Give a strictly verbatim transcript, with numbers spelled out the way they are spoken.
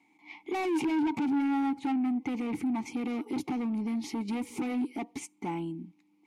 La isla es la propiedad actualmente del financiero estadounidense Jeffrey Epstein.